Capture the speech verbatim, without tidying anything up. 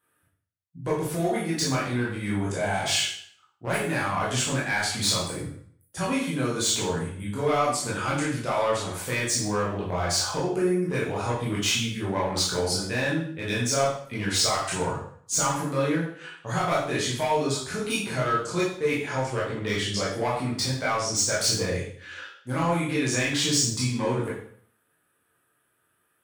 But before we get to my interview with Ash, right now, I just want to ask you something. Tell me if you know this story. You go out and spend hundreds of dollars on a fancy wearable device, hoping that it will help you achieve your wellness goals, and then it ends up in your sock drawer. Sound familiar? Or how about this? You follow those cookie-cutter, clickbait health recommendations like walking ten thousand steps a day. Then all you get is anxious and demotivated.